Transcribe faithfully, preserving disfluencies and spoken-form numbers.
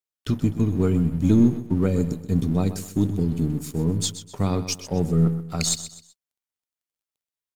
Two people wearing blue, red, and white football uniforms crouched over us